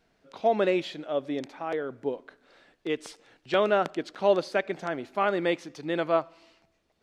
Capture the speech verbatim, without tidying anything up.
culmination of the entire book. It's Jonah gets called a second time. He finally makes it to Nineveh.